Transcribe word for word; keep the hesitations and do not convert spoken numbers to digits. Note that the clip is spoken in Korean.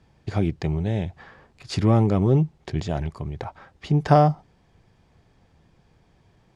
하기 때문에 지루한 감은 들지 않을 겁니다. 핀타